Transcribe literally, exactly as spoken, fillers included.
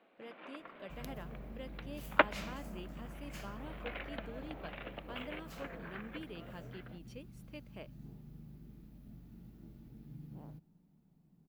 प्रत्येक कटहरा प्रत्येक आधार रेखा से बारह फुट की दूरी पर पंद्रह फुट लंबी रेखा के पीछे स्थित है।